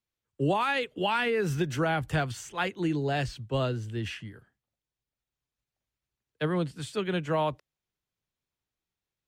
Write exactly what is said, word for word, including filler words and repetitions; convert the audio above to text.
Why why is the draft have slightly less buzz this year? Everyone's they're still going to draw